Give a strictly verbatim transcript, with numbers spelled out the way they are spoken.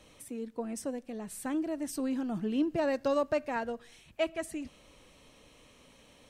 Con eso de que la sangre de su Hijo nos limpia de todo pecado, es que si